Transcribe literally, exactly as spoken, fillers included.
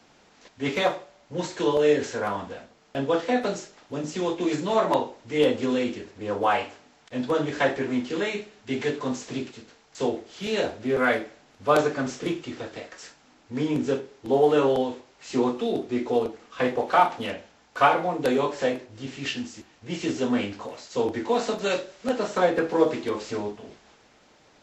They have muscular layers around them. And what happens when C O two is normal, they are dilated, they are white. And when we hyperventilate, they get constricted. So here we write vasoconstrictive effects, meaning that low level of C O two, they call it hypocapnia, carbon dioxide deficiency. This is the main cause. So because of that, let us write the property of C O two.